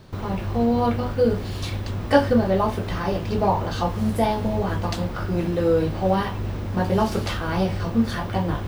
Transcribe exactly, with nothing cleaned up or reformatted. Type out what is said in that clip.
ขอโทษก็คือก็คือมันเป็นรอบสุดท้ายอย่างที่บอกแล้วเขาเพิ่งแจ้งเมื่อวานตอนกลางคืนเลยเพราะว่ามันเป็นรอบสุดท้ายเขาเพิ่งคัดกันอะ